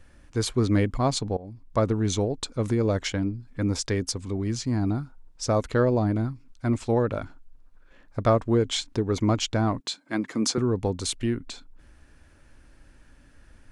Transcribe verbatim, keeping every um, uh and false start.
This was made possible by the result of the election in the states of Louisiana, South Carolina, and Florida, about which there was much doubt and considerable dispute.